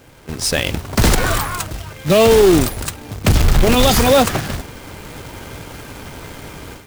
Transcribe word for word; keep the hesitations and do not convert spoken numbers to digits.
insane. Go! One on the left, on the left!